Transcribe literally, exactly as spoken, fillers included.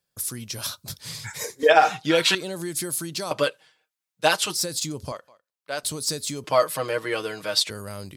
a free job. Yeah. You actually interviewed for a free job, but that's what sets you apart. That's what sets you apart from every other investor around